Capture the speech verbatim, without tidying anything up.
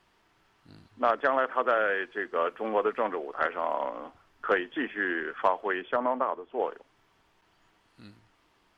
嗯，那将来他在这个中国的政治舞台上可以继续发挥相当大的作用。嗯，